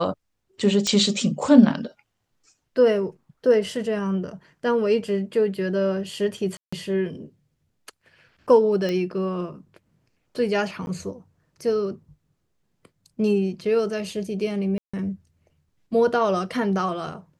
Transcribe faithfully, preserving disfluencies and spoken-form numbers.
就是其实挺困难的。对对，是这样的，但我一直就觉得实体才是购物的一个最佳场所。就你只有在实体店里面摸到了、看到了，